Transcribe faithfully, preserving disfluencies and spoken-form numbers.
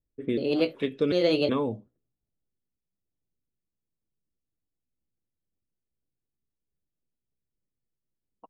फिर इलेक्ट्रिक तो नहीं रहेगी ना वो।